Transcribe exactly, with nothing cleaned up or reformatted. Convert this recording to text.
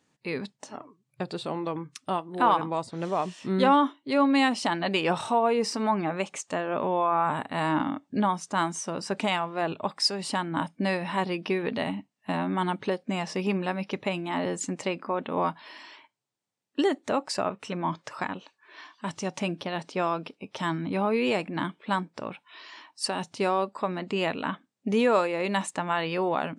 ut. Ja, eftersom de, ja, våren ja. var som det var. Mm. Ja, jo, men jag känner det. Jag har ju så många växter och eh, någonstans så, så kan jag väl också känna att nu, herregud, eh, man har plöjt ner så himla mycket pengar i sin trädgård och lite också av klimatskäl. Att jag tänker att jag kan, jag har ju egna plantor så att jag kommer dela. Det gör jag ju nästan varje år.